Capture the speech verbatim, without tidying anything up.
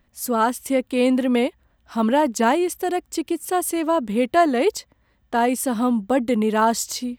स्वास्थ्य केन्द्रमे हमरा जाहि स्तरक चिकित्सा सेवा भेटल अछि ताहिसँ हम बड्ड निराश छी।